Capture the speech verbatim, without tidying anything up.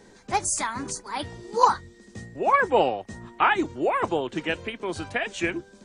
That sounds like what? Warble! I warble to get people's attention.